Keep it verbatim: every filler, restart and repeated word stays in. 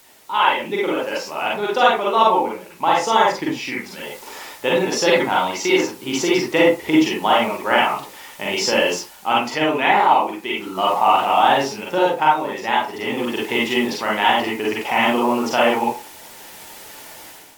I am Nikola Tesla. I have no time for love or women. My science consumes me. Then in the second panel, he sees, he sees a dead pigeon lying on the ground. And he says, until now, with big love heart eyes. And the third panel is out to dinner with the pigeon. It's romantic. There's a candle on the table.